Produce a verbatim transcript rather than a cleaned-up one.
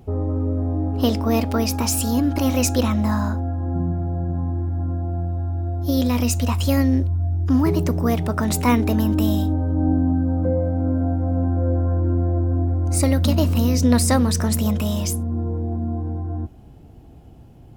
El cuerpo está siempre respirando. Y la respiración mueve tu cuerpo constantemente. Solo que a veces no somos conscientes.